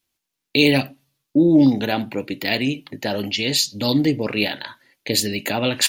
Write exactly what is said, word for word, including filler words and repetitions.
Era un gran propietari de tarongers d'Onda i Borriana, que es dedicava a l'explotació.